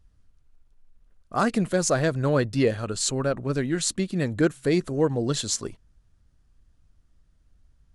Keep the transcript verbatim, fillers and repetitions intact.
I confess I have no idea how to sort out whether you're speaking in good faith or maliciously.